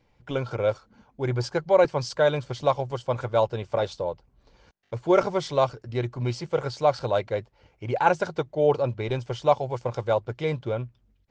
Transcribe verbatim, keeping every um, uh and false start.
gerig oor die beskikbaarheid van skuilings vir slagoffers van geweld in die Vrystaat. 'n Vorige verslag deur die Kommissie vir Geslagsgelykheid het die ernstige tekort aan beddens vir slagoffers van geweld beklemtoon